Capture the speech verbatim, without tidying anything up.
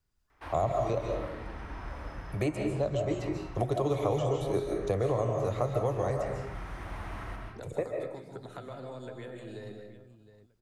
عم بيتي؟ لا مش بيتي، انت ممكن تاخد الحواوشي تروح تعمله عند حد بره عادي. لا، انت فاهم؟ بفكر تكون في محل واحد هو اللي بيعمل